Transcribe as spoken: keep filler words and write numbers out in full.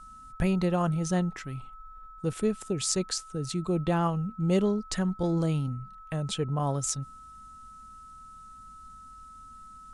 painted on his entry. "The fifth or sixth as you go down Middle Temple Lane," answered Mollison.